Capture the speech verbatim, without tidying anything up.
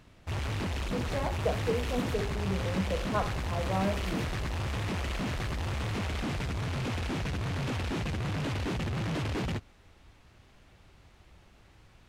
To check that patient safety remains a top priority.